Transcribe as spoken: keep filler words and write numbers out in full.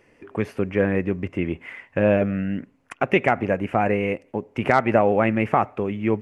questo genere di obiettivi. Ehm, a te capita di fare, o ti capita o hai mai fatto gli